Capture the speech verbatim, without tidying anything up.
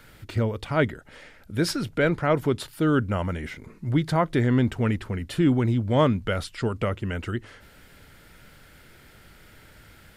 kill a tiger. This is Ben Proudfoot's third nomination. We talked to him in twenty twenty-two when he won Best Short Documentary.